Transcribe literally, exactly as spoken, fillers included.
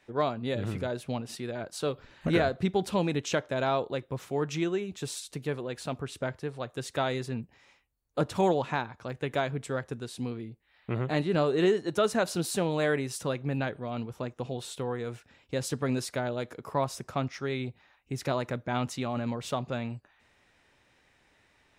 The Run, yeah, mm-hmm. if you guys want to see that. So okay. yeah, people told me to check that out like before Geely, just to give it like some perspective. Like this guy isn't a total hack, like the guy who directed this movie. Mm-hmm. And you know, it is, it does have some similarities to like Midnight Run with like the whole story of he has to bring this guy like across the country. He's got like a bounty on him or something.